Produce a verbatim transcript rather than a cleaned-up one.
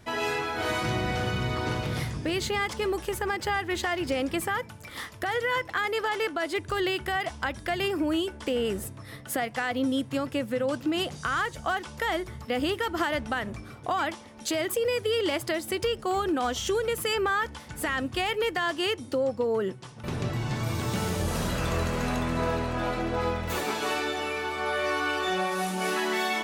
पेश है आज के मुख्य समाचार विशाली जैन के साथ। कल रात आने वाले बजट को लेकर अटकलें हुई तेज। सरकारी नीतियों के विरोध में आज और कल रहेगा भारत बंद और चेल्सी ने दी लेस्टर सिटी को नौ शून्य से मात। सैम केर ने दागे दो गोल।